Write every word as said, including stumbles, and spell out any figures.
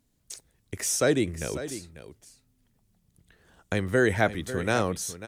exciting note, exciting note. I'm very happy, I'm to, very announce happy to